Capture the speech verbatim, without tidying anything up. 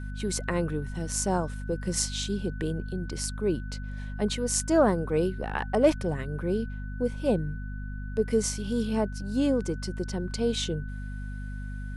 She was angry with herself because she had been indiscreet, and she was still angry, a little angry, with him, because he had yielded to the temptation.